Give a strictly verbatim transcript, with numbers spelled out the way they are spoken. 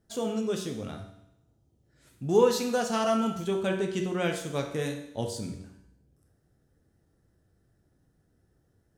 수 없는 것이구나. 무엇인가 사람은 부족할 때 기도를 할 수밖에 없습니다.